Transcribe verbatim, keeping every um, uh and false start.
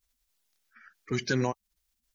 Durch den neuen